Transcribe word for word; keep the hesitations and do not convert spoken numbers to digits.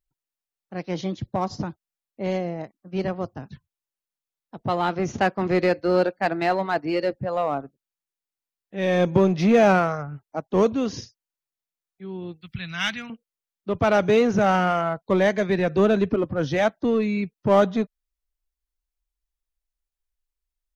para que a gente possa é, vir a votar. A palavra está com o vereador Carmelo Madeira, pela ordem. É, bom dia a todos e o do plenário. Dou parabéns à colega vereadora ali pelo projeto e pode